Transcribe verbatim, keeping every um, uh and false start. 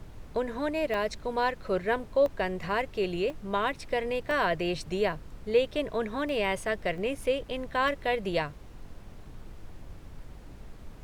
उन्होंने राजकुमार खुर्रम को कंधार के लिए मार्च करने का आदेश दिया, लेकिन उन्होंने ऐसा करने से इनकार कर दिया।